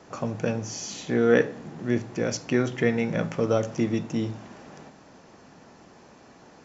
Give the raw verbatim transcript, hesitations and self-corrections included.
commensurate with their skills training and productivity.